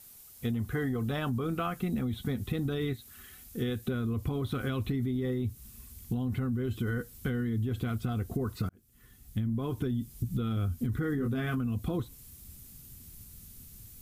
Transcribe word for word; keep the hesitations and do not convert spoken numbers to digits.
in Imperial Dam boondocking, and we spent ten days at uh, La Posa L T V A long-term visitor area just outside of Quartzsite. And both the, the Imperial Dam and La Posa